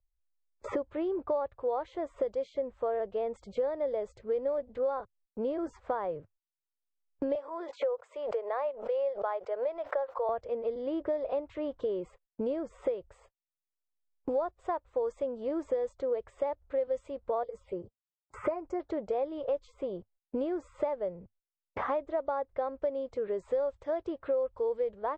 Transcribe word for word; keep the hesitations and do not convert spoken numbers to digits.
Supreme Court quashes sedition for against journalist Vinod Dua. News five. Mehul Choksi denied bail by Dominica court in illegal entry case. News six. WhatsApp forcing users to accept privacy policy. Center to Delhi H C. News seven. Hyderabad company to reserve thirty crore COVID vaccine.